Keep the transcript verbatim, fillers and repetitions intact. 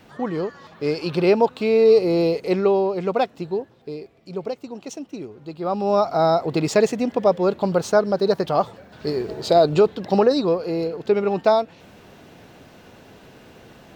julio eh, y creemos que eh, es, lo, es lo práctico. Eh, ¿Y lo práctico en qué sentido? De que vamos a, a utilizar ese tiempo para poder conversar materias de trabajo. Eh, o sea, yo, como le digo, eh, ustedes me preguntaban,